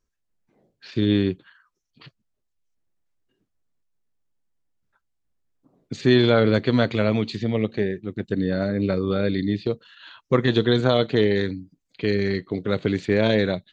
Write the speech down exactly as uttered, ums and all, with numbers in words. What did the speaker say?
Sí, sí, la verdad que me aclara muchísimo lo que, lo que tenía en la duda del inicio, porque yo pensaba que, que como que la felicidad era